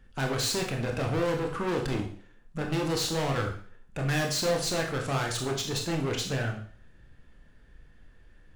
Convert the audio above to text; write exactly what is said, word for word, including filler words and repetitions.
I was sickened at the horrible cruelty, the needless slaughter, the mad self-sacrifice which distinguished them.